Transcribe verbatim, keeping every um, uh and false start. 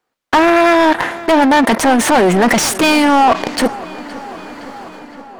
ああ、でもなんかちょ、そうです。なんか視点をちょっ